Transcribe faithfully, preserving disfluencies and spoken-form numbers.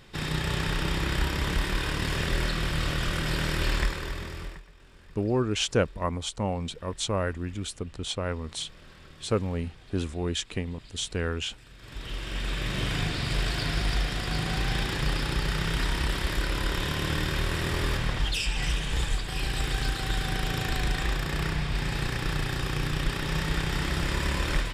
The warder's step on the stones outside reduced them to silence. Suddenly, his voice came up the stairs.